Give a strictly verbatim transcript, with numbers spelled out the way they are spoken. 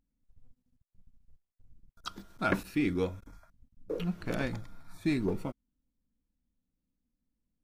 Ah, figo. Ok, figo. fa-